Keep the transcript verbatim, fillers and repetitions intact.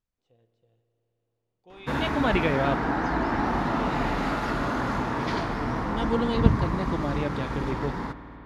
कन्याकुमारी गए आप? मैं बोलूँगा एक बार कन्याकुमारी आप जाकर देखो।